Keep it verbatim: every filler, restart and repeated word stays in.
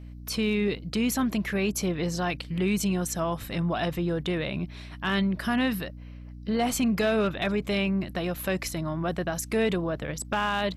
to do something creative is like losing yourself in whatever you're doing and kind of letting go of everything that you're focusing on, whether that's good or whether it's bad.